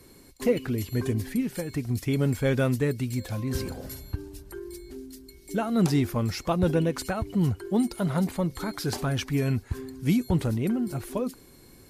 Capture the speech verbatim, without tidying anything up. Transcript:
Täglich mit den vielfältigen Themenfeldern der Digitalisierung. Lernen Sie von spannenden Experten und anhand von Praxisbeispielen, wie Unternehmen Erfolg